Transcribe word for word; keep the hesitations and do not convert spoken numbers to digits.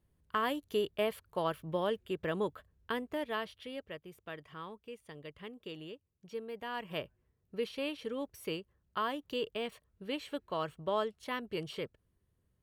आई के F korfball के प्रमुख अंतर्राष्ट्रीय प्रतिस्पर्धाओं के संगठन के लिए जिम्मेदार है, विशेष रूप से आई के एफ़ विश्व कॉर्फ़बॉल चैंपियनशिप।